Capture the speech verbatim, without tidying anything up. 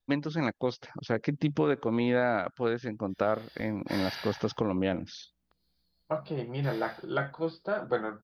alimentos en la costa? O sea, ¿qué tipo de comida puedes encontrar en, en las costas colombianas? Ok, mira, la, la costa, bueno,